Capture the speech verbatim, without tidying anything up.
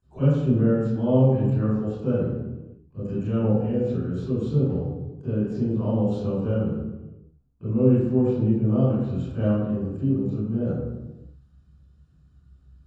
Question merits long and careful study, but the general answer is so simple that it seems almost self-evident. The motive force in economics is found in the feelings of men.